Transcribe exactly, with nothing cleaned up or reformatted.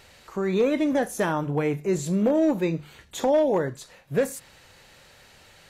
creating that sound wave is moving towards this